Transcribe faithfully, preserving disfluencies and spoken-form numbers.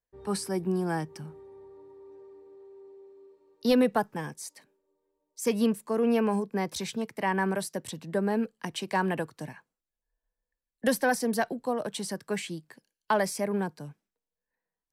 Poslední léto. Je mi patnáct. Sedím v koruně mohutné třešně, která nám roste před domem a čekám na doktora. Dostala jsem za úkol očesat košík, ale seru na to.